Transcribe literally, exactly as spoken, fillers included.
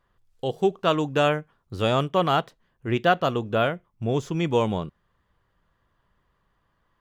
Ashok Talukdar, Jayanta Nath, Rita Talukdar, Mousumi Barman